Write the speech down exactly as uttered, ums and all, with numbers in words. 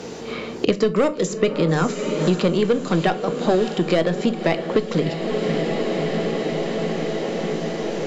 If the group is big enough, you can even conduct a poll to gather feedback quickly.